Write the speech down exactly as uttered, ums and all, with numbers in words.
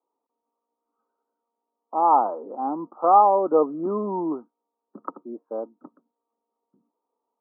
"I am proud of you," he said.